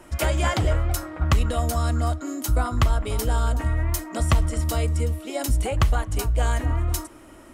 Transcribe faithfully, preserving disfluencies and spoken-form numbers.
We don't want nothing from Babylon. No satisfied till flames take Vatican.